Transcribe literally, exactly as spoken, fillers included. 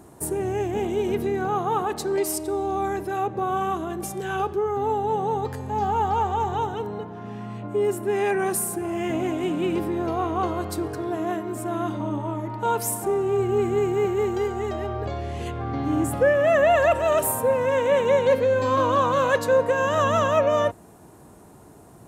Savior, to restore the bonds now broken, is there a Savior to cleanse a heart of sin? Is there a Savior to guarantee